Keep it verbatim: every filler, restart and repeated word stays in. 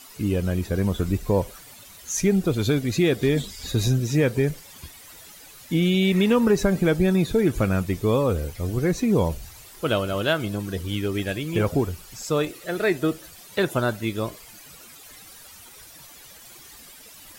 y analizaremos el disco ciento sesenta y siete, sesenta y siete. Y mi nombre es Ángel Appiani, soy el fanático del rock progresivo. Hola, hola, hola, mi nombre es Guido Vilariño. Te lo juro. Soy el Rey Tut, el fanático